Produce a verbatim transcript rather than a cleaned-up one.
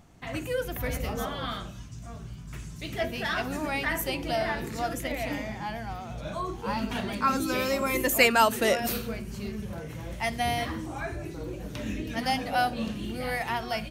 I think it was the first day. Uh-huh. Because I think, and we were wearing the same clothes, well, the same shirt. I don't know. I, I was literally wearing the same outfit. And then, and then um, we were at like.